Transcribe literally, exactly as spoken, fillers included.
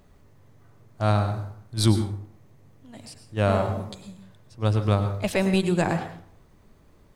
Ah, zoo. Nice. Ya. Oh, okay. Sebelah-sebelah. F and B juga ah.